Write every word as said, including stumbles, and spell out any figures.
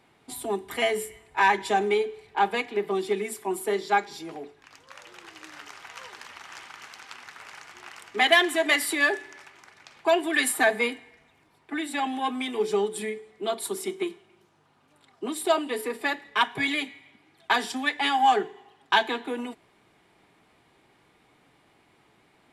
soixante-treize à Adjamé avec l'évangéliste français Jacques Giraud. Mesdames et messieurs, comme vous le savez, plusieurs mots minent aujourd'hui notre société. Nous sommes de ce fait appelés à jouer un rôle à quelques nouveaux.